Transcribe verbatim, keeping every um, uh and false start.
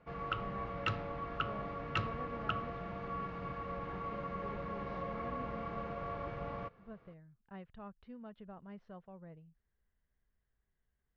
But there, I've talked too much about myself already.